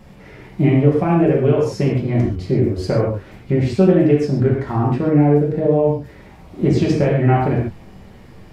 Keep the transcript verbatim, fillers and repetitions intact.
And you'll find that it will sink in too. So you're still going to get some good contouring out of the pillow. It's just that you're not going to